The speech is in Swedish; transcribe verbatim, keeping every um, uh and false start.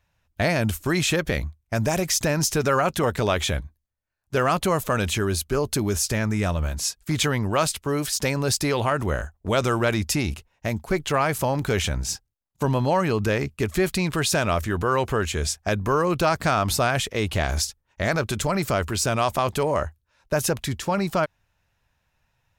And free shipping, and that extends to their outdoor collection. Their outdoor furniture is built to withstand the elements, featuring rust-proof stainless steel hardware, weather-ready teak, and quick-dry foam cushions. For Memorial Day, get fifteen percent off your Burrow purchase at burrow.com slash ACAST and up to twenty-five percent off outdoor. That's up to twenty-five percent.